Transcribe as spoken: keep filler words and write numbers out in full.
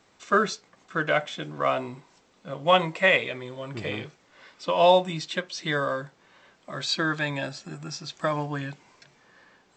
first production run, uh, one K, I mean one K. Mm-hmm. So all these chips here are are serving as, this is probably a